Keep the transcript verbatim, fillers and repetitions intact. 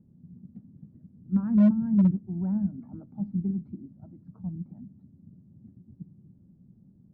My mind ran on the possibilities of its content.